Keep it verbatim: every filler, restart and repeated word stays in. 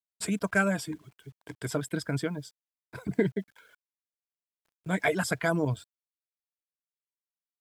Sí, tocada, sí, te, te sabes tres canciones. No, ahí la sacamos.